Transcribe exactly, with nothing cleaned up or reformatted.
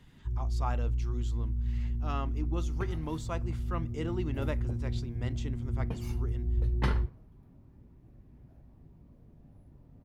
outside of Jerusalem. Um, it was written most likely from Italy. We know that because it's actually mentioned from the fact that it's written